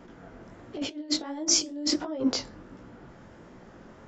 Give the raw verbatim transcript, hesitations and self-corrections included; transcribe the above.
If you lose balance, you lose a point.